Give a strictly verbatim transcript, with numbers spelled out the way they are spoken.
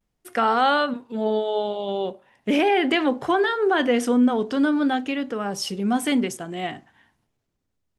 すかもう、えー、でもコナンまでそんな大人も泣けるとは知りませんでしたね。